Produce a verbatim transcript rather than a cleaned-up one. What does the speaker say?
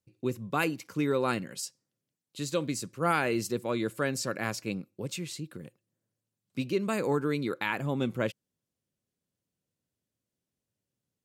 with Bite clear aligners. Just don't be surprised if all your friends start asking, what's your secret? Begin by ordering your at-home impression